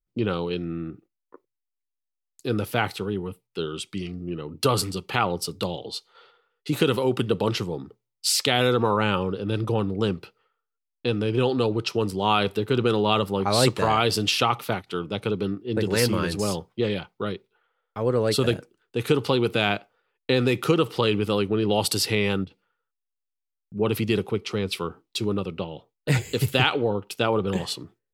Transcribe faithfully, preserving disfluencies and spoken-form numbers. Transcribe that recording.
you know, in in the factory with there's being, you know, dozens of pallets of dolls. He could have opened a bunch of them, scattered them around, and then gone limp. And they don't know which one's live. There could have been a lot of like, like surprise that. and shock factor that could have been into like the scene as well. Yeah, yeah, right. I would have liked so that. So they, they could have played with that. And they could have played with it, like when he lost his hand, what if he did a quick transfer to another doll? If that worked, that would have been awesome.